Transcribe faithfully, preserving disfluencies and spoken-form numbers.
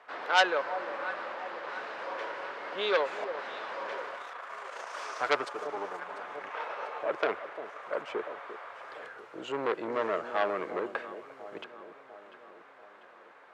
Алло. Гио. საკადაწყვეტო მოგონება. არტემ, კარჩე. უზუმე იმანა ჰამანი მეკ.